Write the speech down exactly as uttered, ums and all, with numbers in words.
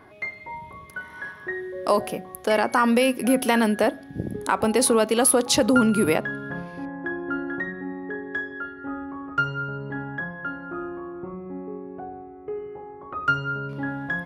Okay, तर आता आंबे घेतल्यानंतर आपण ते सुरुवातीला स्वच्छ धुवून घेऊयात.